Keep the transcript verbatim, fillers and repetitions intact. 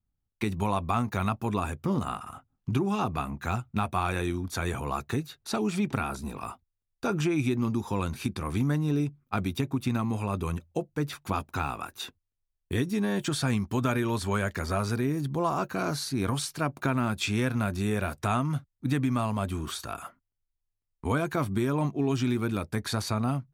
Keď bola banka na podlahe plná, druhá banka, napájajúca jeho lakeť, sa už vyprázdnila. Takže ich jednoducho len chytro vymenili, aby tekutina mohla doň opäť vkvapkávať. Jediné, čo sa im podarilo z vojaka zazrieť, bola akási roztrapkaná čierna diera tam, kde by mal mať ústa. Vojaka v bielom uložili vedľa Texasana